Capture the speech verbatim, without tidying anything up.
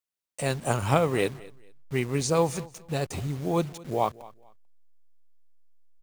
and unhurried, we resolved that he would walk.